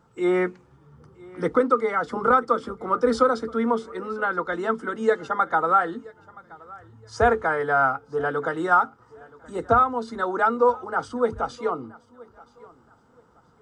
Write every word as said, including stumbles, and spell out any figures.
Eh, les cuento que hace un rato, hace como tres horas, estuvimos en una localidad en Florida que se llama Cardal, cerca de la, de la localidad, y estábamos inaugurando una subestación.